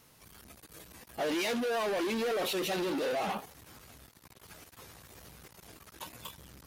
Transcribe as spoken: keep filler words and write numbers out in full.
Adrián llegó a Bolivia a los seis años de edad.